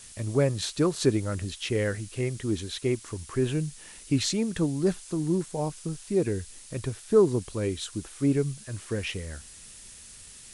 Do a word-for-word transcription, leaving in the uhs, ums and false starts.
And when, still sitting on his chair, he came to his escape from prison, he seemed to lift the roof off the theatre and to fill the place with freedom and fresh air.